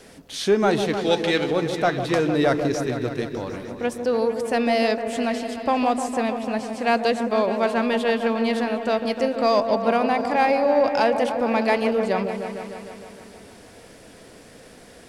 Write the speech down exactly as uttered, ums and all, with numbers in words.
Trzymaj się, chłopie, bądź tak dzielny, jak jesteś do tej pory. Po prostu chcemy przynosić pomoc, chcemy przynosić radość, bo uważamy, że żołnierze no to nie tylko obrona kraju, ale też pomaganie ludziom.